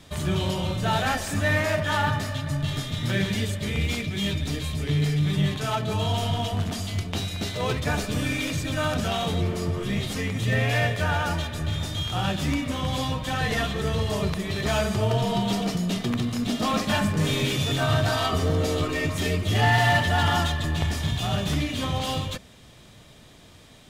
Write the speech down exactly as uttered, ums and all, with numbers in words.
До до рассвета не скрипнет, не спрыгнет огонь. Только слышно на улице где-то одинокая бродит гармонь. Только слышно на улице где-то одинокая.